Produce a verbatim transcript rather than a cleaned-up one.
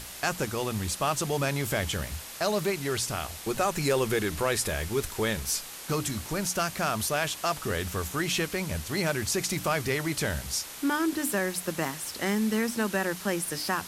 Ethical and responsible manufacturing. Elevate your style without the elevated price tag with Quince. Go to quince.com slash upgrade for free shipping and three sixty-five day returns. Mom deserves the best, and there's no better place to shop